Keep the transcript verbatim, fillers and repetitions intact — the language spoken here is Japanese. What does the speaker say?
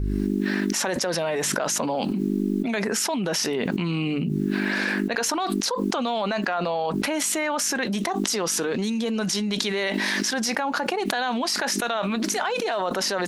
されちゃうじゃないですか。そのなんか損だし、うん、なんかそのちょっとのなんかあの訂正をする、リタッチをする人間の人力でそれ時間をかけれたら、もしかしたら別にアイディアは私は別